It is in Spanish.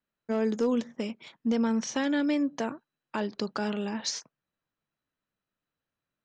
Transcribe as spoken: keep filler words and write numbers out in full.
Pero el dulce de manzana menta al tocarlas.